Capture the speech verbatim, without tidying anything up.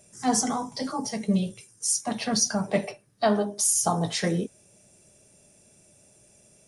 As an optical technique, spectroscopic ellipsometry